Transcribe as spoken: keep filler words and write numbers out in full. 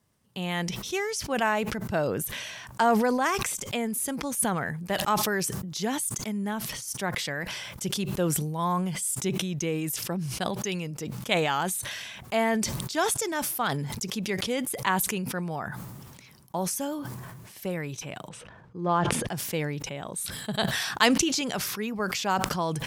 And here's what I propose. A relaxed and simple summer that offers just enough structure to keep those long, sticky days from melting into chaos, and just enough fun to keep your kids asking for more. Also, fairy tales. Lots of fairy tales. I'm teaching a free workshop called